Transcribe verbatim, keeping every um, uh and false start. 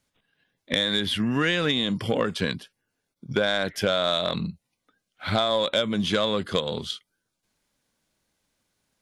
And it's really important that um, how evangelicals